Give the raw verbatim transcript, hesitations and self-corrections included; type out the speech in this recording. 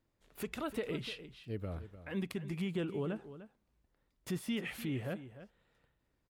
فكرته إيش؟ عندك الدقيقة الأولى تسيح فيها